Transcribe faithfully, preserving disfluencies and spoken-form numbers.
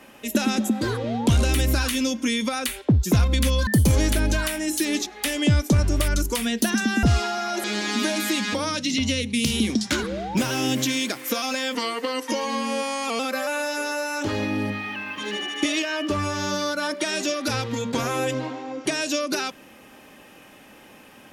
Status, manda mensagem no privado, WhatsApp bloco, no Instagram e sítio, em minhas fotos vários comentários. Vê se pode, D J Binho, na antiga só levava fora. E agora quer jogar pro pai, quer jogar